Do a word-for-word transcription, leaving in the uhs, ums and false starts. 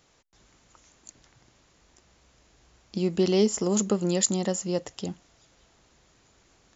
юбилей службы внешней разведки